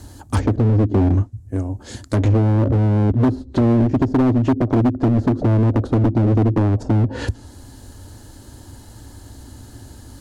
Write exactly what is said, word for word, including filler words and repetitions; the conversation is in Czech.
a všechno mezi tím. Jo. Takže dost, určitě se dá říct, že pak lidi, kteří jsou s námi, tak jsou buď na úřadu práce,